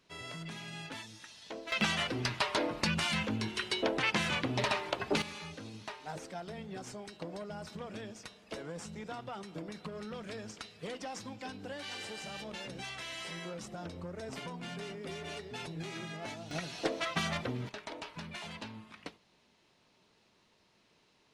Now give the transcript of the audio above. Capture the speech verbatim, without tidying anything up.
Las caleñas son como las flores, que vestidas van de mil colores. Ellas nunca entregan sus amores si no están correspondidas.